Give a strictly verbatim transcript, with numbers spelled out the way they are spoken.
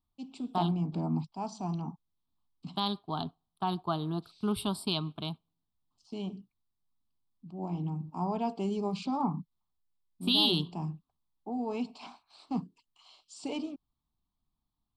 Ketchup Tal, también, pero mostaza no. tal cual, tal cual, lo excluyo siempre. Sí, bueno, ahora te digo yo, mirá Sí, esta. Uh, esta. Ser